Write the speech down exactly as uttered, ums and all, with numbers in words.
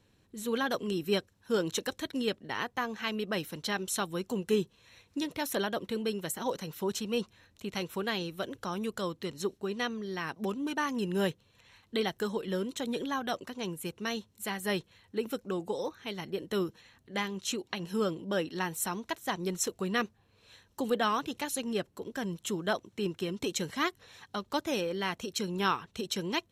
Dù lao động nghỉ việc, hưởng trợ cấp thất nghiệp đã tăng hai mươi bảy phần trăm so với cùng kỳ, nhưng theo Sở Lao động Thương binh và Xã hội Thành phố Hồ Chí Minh thì thành phố này vẫn có nhu cầu tuyển dụng cuối năm là bốn mươi ba nghìn người. Đây là cơ hội lớn cho những lao động các ngành dệt may, da giày, lĩnh vực đồ gỗ hay là điện tử đang chịu ảnh hưởng bởi làn sóng cắt giảm nhân sự cuối năm. Cùng với đó thì các doanh nghiệp cũng cần chủ động tìm kiếm thị trường khác, có thể là thị trường nhỏ, thị trường ngách